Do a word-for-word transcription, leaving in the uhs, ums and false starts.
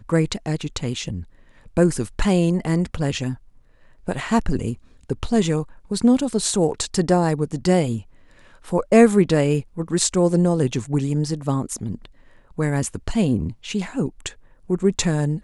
greater agitation, both of pain and pleasure. But happily the pleasure was not of a sort to die with the day, for every day would restore the knowledge of William's advancement, whereas the pain, she hoped, would return